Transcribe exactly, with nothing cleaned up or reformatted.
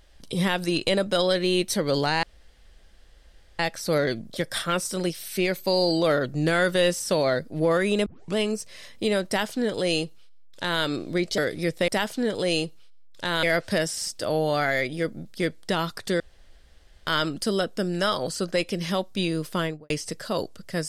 you have the inability to relax, or you're constantly fearful or nervous or worrying about things, you know, definitely um, reach your, your th- definitely um, therapist or your your doctor um, to let them know so they can help you find ways to cope, because